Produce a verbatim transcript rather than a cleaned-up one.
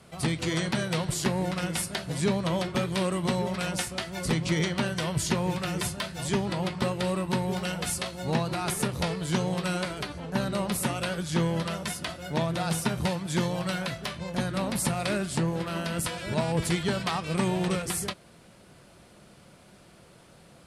تکی مدام شون است جونم به قربون است تکی مدام شون است جونم به قربون است و دست خم جونه انام سر جون است و دست خم جونه انام سر جون است و آتیگ مغرور است